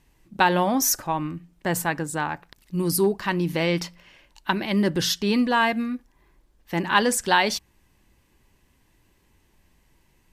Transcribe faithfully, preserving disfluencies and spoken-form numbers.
Balance kommen, besser gesagt. Nur so kann die Welt am Ende bestehen bleiben, wenn alles gleich